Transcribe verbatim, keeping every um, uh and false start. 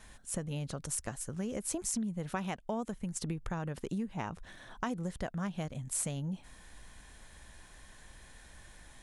said the angel disgustedly. "It seems to me that if I had all the things to be proud of that you have, I'd lift up my head and sing."